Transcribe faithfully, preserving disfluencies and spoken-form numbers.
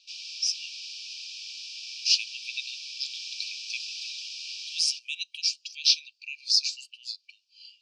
Ще бъде нещо креативно. За мен точно това ще направи всъщност този тул.